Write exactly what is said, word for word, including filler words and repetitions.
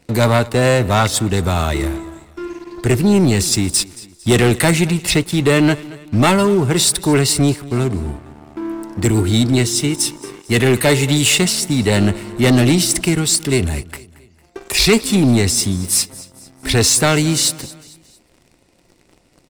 Bhagavate Vásudevaya. První měsíc jedl každý třetí den malou hrstku lesních plodů. Druhý měsíc jedl každý šestý den jen lístky rostlinek. Třetí měsíc přestal jíst